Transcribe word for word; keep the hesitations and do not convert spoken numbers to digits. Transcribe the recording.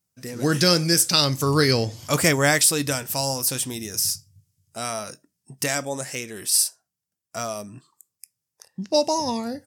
Damn it. We're done this time for real. Okay, we're actually done. Follow all the social medias. Uh, dab on the haters. Um, bye bye.